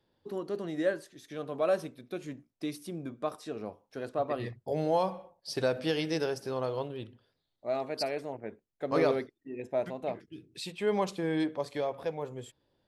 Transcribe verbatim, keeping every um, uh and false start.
Ton- toi, ton idéal, ce que, ce que j'entends par là, c'est que toi, tu t'estimes de partir, genre, tu restes pas à Et Paris. pour moi, c'est la pire idée de rester dans la grande ville. Ouais, en fait, t'as raison, en fait. Comme Regarde, euh, il reste pas à Atlanta. si tu veux, moi, je te... Parce que après, moi, je me suis